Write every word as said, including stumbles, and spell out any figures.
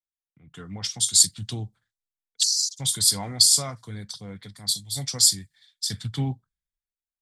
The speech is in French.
Donc, heu, moi, je pense que c'est plutôt je pense que c'est vraiment ça, connaître, heu, quelqu'un à cent pour cent, tu vois? C'est c'est plutôt